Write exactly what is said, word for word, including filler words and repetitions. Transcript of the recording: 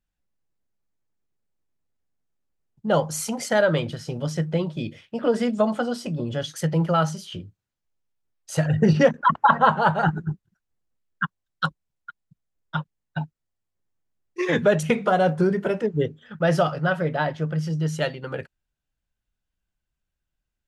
Não, sinceramente, assim, você tem que ir. Inclusive, vamos fazer o seguinte, acho que você tem que ir lá assistir. Sério. Vai ter que parar tudo e ir pra T V. Mas, ó, na verdade, eu preciso descer ali no mercado.